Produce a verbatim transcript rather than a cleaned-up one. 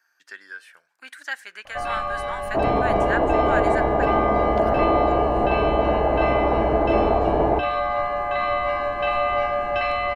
Hospitalisation. Oui, tout à fait. Dès qu'elles ont un besoin, en fait, on peut être là pour les accompagner.